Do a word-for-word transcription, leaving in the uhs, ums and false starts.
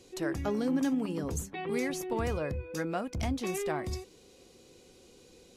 aluminum wheels, rear spoiler, remote engine start.